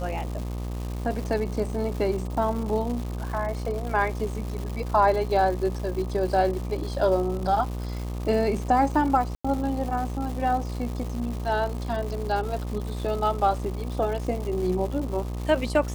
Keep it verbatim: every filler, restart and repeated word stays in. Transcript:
geldi. Tabii tabii kesinlikle İstanbul her şeyin merkezi gibi bir hale geldi tabii ki özellikle iş alanında. Ee, istersen başlamadan önce ben sana biraz şirketimizden, kendimden ve pozisyondan bahsedeyim. Sonra seni dinleyeyim olur mu? Tabii çok